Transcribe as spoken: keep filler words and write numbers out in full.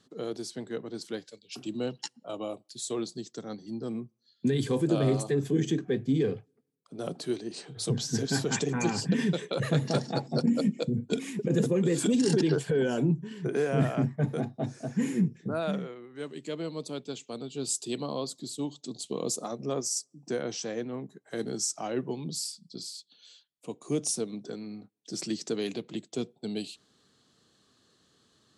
Äh, deswegen hört man das vielleicht an der Stimme, aber das soll es nicht daran hindern. Nee, ich hoffe, du behältst äh, dein Frühstück bei dir. Natürlich, selbstverständlich. Das wollen wir jetzt nicht unbedingt hören. Ja. Na, wir, ich glaube, wir haben uns heute ein spannendes Thema ausgesucht, und zwar aus Anlass der Erscheinung eines Albums, das vor kurzem den, das Licht der Welt erblickt hat, nämlich